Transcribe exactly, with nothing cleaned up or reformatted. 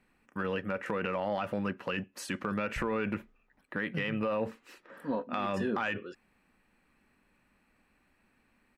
really Metroid at all. I've only played Super Metroid. Great game, though. Well, me um, too. I, it was...